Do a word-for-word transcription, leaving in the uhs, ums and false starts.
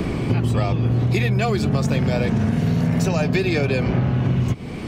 Absolutely. He didn't know he was a Mustang medic until I videoed him